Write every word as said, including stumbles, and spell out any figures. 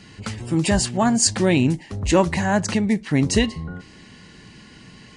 From just one screen, job cards can be printed